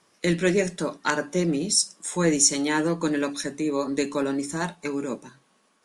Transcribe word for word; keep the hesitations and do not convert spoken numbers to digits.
El proyecto Artemis fue diseñado con el objetivo de colonizar Europa.